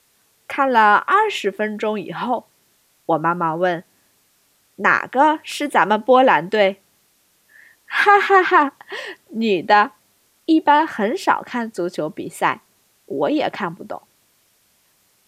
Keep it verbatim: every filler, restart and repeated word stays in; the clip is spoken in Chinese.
看了二十分钟以后，我妈妈问：“哪个是咱们波兰队？”哈哈哈，女的一般很少看足球比赛，我也看不懂。